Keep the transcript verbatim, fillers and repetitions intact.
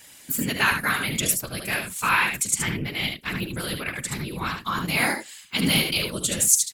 in the background and just put like a five to ten minute, I mean, really whatever time you want on there. And then it will just